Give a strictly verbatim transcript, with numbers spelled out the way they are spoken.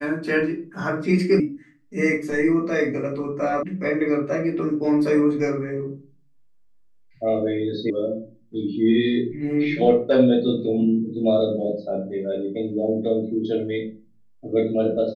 Chat her चीज के एक सही होता है एक गलत होता है, डिपेंड करता है कि तुम कौन सा यूज कर रहे हो। हाँ भाई, ये सही बात। तो ये हम्म। शॉर्ट टर्म में तो तुम तुम्हारा बहुत साथ देगा, लेकिन लॉन्ग टर्म फ्यूचर में अगर तुम्हारे पास